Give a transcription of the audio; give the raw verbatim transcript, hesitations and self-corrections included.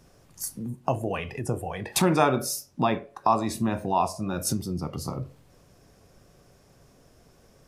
It's a void. It's a void. Turns out it's like Ozzie Smith lost in that Simpsons episode.